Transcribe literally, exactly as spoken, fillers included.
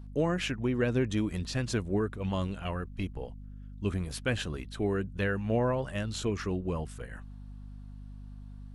Or should we rather do intensive work among our people, looking especially toward their moral and social welfare?